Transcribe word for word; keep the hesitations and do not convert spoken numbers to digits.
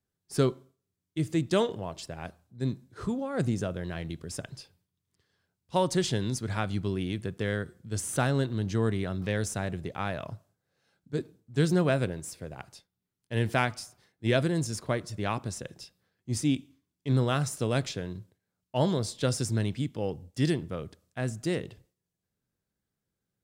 So if they don't watch that, then who are these other ninety percent? Politicians would have you believe that they're the silent majority on their side of the aisle, but there's no evidence for that. And in fact, the evidence is quite to the opposite. You see, in the last election, almost just as many people didn't vote as did.